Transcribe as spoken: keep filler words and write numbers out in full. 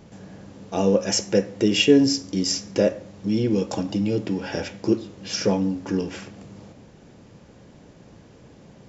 Our expectations is that we will continue to have good strong growth